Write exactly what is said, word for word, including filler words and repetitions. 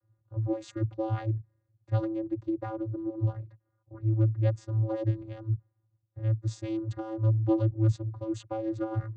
A voice replied, telling him to keep out of the moonlight, or he would get some lead in him, and at the same time a bullet whistled close by his arm.